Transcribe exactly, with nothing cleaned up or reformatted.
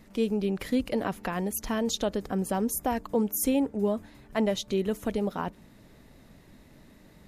gegen den Krieg in Afghanistan startet am Samstag um zehn Uhr an der Stele vor dem Rat.